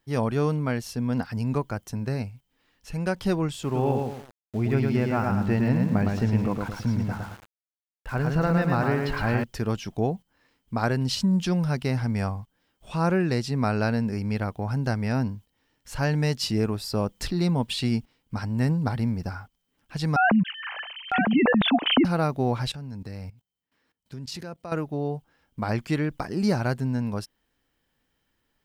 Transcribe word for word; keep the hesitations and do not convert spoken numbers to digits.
이게 어려운 말씀은 아닌 것 같은데 생각해 볼수록 오히려 이해가 안 되는 말씀인 것 같습니다. 다른 사람의 말을 잘 들어주고 말은 신중하게 하며 화를 내지 말라는 의미라고 한다면 삶의 지혜로서 틀림없이 맞는 말입니다. 하지만 하라고 하셨는데 눈치가 빠르고 말귀를 빨리 알아듣는 것은